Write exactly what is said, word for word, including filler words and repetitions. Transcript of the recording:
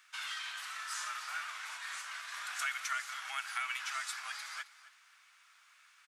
The type of track that we want, how many tracks we'd like to put.